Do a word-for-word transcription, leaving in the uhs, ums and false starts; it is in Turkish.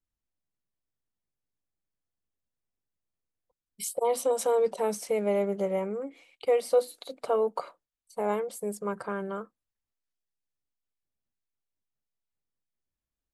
İstersen sana bir tavsiye verebilirim. Köri soslu tavuk. Sever misiniz makarna?